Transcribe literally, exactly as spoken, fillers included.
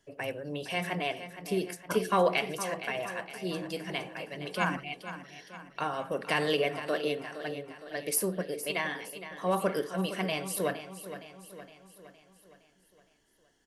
ไปมันมีแค่คะแนนที่ที่เข้าแอดมิชชั่นไปอะค่ะที่ยื่นคะแนนไปมันมีแค่คะแนนเอ่อผลการเรียนของตัวเองมันมันไปสู้คนอื่นไม่ได้เพราะว่าคนอื่นเขามีคะแนนส่วน